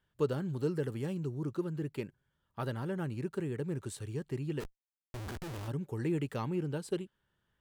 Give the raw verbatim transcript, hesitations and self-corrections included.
இப்ப தான் முதல் தடவையா இந்த ஊருக்கு வந்திருக்கேன், அதனால நான் இருக்குற இடம் எனக்கு சரியா தெரியல. என்கிட்ட யாரும் கொள்ளையடிக்காம இருந்தா சரி.